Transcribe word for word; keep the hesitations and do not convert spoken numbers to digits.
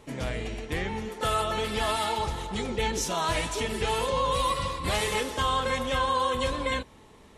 Ngày đêm ta bên nhau những đêm dài chiến đấu, ngày đêm ta bên nhau những đêm